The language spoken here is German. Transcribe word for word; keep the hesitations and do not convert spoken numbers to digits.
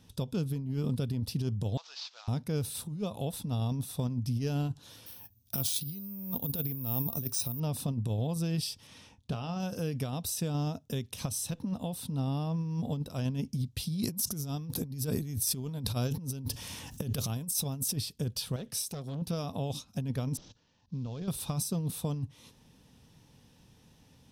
Doppelvinyl unter dem Titel Borsigwerke, frühe Aufnahmen von dir, erschienen unter dem Namen Alexander von Borsig. Da äh, gab es ja äh, Kassettenaufnahmen und eine E P. Insgesamt in dieser Edition enthalten sind äh, dreiundzwanzig äh, Tracks, darunter auch eine ganz neue Fassung von